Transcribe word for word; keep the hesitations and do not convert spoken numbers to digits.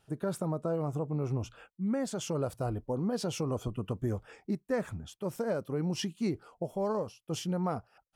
Δικά σταματάει ο ανθρώπινος νους. Μέσα σε όλα αυτά λοιπόν, μέσα σε όλο αυτό το τοπίο, οι τέχνες, το θέατρο, η μουσική, ο χορός, το σινεμά,